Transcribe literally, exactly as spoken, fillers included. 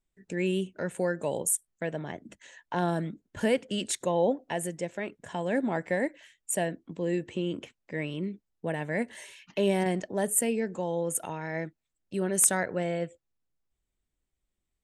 three or four goals for the month. Um, put each goal as a different color marker. So blue, pink, green, whatever. And let's say your goals are, you want to start with